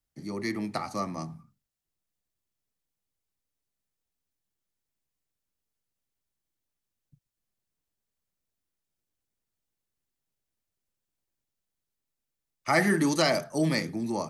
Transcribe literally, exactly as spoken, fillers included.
有这种打算吗？还是留在欧美工作？